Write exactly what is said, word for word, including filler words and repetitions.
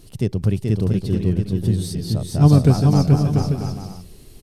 riktigt och på riktigt och på riktigt och fysiskt. Ja, men precis.